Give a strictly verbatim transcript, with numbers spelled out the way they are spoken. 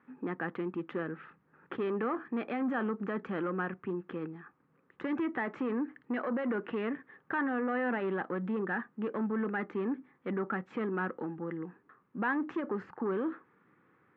nyaka twenty twelve. Kendo ne en jalup jatelo mar piny Kenya. twenty thirteen ne obedo ker kanoloyo Raila Odinga gi ombulu matin e dok achiel mar ombulu. Bang' tieko skul,